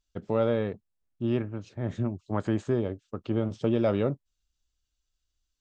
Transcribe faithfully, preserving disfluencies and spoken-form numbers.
Se puede ir, como se dice aquí donde estoy el avión,